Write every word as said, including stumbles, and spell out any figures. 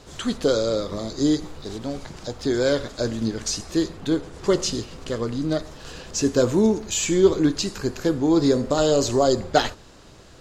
Twitter. Et il y avait donc A T E R à l'université de Poitiers. Caroline, c'est à vous. Sur le titre est très beau, The Empire's Ride Back.